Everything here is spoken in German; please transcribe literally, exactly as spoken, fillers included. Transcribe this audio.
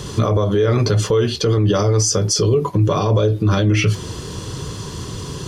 aber während der feuchteren Jahreszeit zurück und bearbeiten heimische